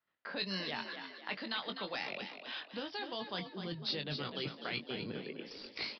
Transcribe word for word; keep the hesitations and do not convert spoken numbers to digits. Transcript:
couldn't, yeah, yeah, yeah. I could not look away. Those are both like legitimately frightening movies.